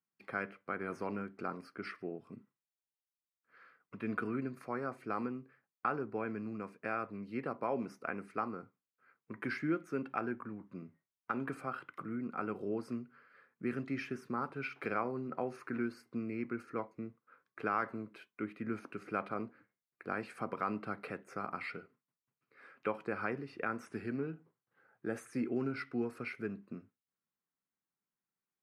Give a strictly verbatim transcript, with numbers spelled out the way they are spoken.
bei der Sonne Glanz geschworen. Und in grünem Feuer flammen alle Bäume nun auf Erden, jeder Baum ist eine Flamme, und geschürt sind alle Gluten, angefacht glühen alle Rosen, während die schismatisch grauen, aufgelösten Nebelflocken klagend durch die Lüfte flattern, gleich verbrannter Ketzer Asche. Doch der heilig ernste Himmel lässt sie ohne Spur verschwinden.